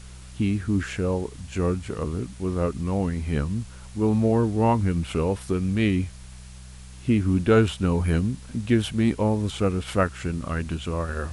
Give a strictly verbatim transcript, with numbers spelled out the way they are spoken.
He who shall judge of it without knowing him will more wrong himself than me. He who does know him gives me all the satisfaction I desire.